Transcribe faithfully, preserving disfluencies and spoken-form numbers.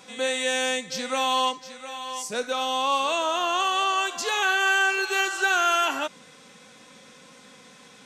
به یک رام صدا